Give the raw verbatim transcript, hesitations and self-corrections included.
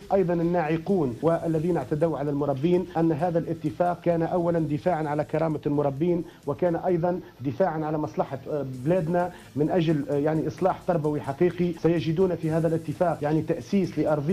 أيضا الناعقون والذين اعتدوا على المربين أن هذا الاتفاق كان أولا دفاعا على كرامة المربين، وكان أيضا دفاعا على مصلحة بلادنا من أجل يعني إصلاح تربوي حقيقي. سيجدون في هذا الاتفاق يعني تأسيس لأرضية